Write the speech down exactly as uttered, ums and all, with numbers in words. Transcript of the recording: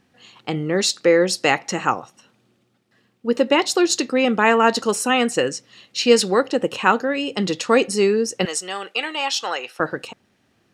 and nursed bears back to health. With a bachelor's degree in biological sciences, she has worked at the Calgary and Detroit zoos and is known internationally for her